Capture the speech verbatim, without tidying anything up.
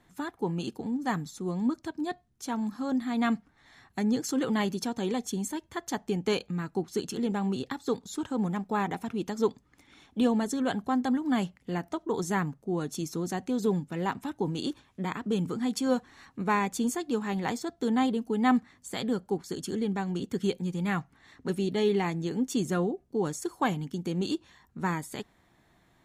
phát của Mỹ cũng giảm xuống mức thấp nhất trong hơn hai năm. À, những số liệu này thì cho thấy là chính sách thắt chặt tiền tệ mà Cục Dự trữ Liên bang Mỹ áp dụng suốt hơn một năm qua đã phát huy tác dụng. Điều mà dư luận quan tâm lúc này là tốc độ giảm của chỉ số giá tiêu dùng và lạm phát của Mỹ đã bền vững hay chưa, và chính sách điều hành lãi suất từ nay đến cuối năm sẽ được Cục Dự trữ Liên bang Mỹ thực hiện như thế nào. Bởi vì đây là những chỉ dấu của sức khỏe nền kinh tế Mỹ và sẽ